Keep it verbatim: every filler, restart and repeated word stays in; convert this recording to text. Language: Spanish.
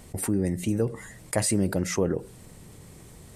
Fui vencido, casi me consuelo.